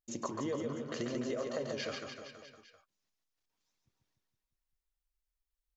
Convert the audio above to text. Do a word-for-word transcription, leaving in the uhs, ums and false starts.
Gestikulieren klingen sie authentischer.